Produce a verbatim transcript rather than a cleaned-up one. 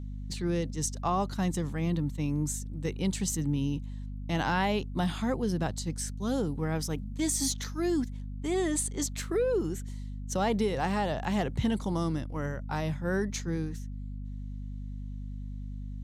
through it, just all kinds of random things that interested me. And I, my heart was about to explode where I was like, this is truth. This is truth. So I did. I had a, I had a pinnacle moment where I heard truth